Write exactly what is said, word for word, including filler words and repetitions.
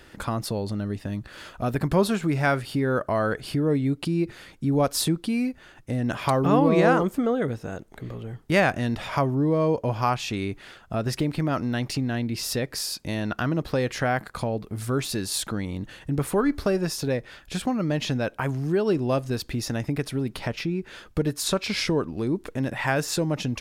consoles and everything. Uh, the composers we have here are Hiroyuki Iwatsuki and Haruo. Oh yeah, I'm familiar with that composer. Yeah, and Haruo Ohashi. Uh, this game came out in nineteen ninety-six, and I'm going to play a track called Versus Screen. And before we play this today, I just wanted to mention that I really love this piece, and I think it's really catchy, but it's such a short loop, and it has so much